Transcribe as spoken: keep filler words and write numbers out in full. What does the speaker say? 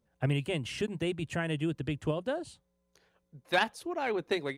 I mean, again, shouldn't they be trying to do what the Big twelve does? That's what I would think. Like,